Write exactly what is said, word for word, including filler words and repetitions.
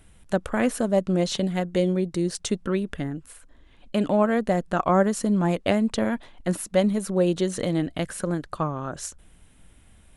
The price of admission had been reduced to threepence, in order that the artisan might enter and spend his wages in an excellent cause.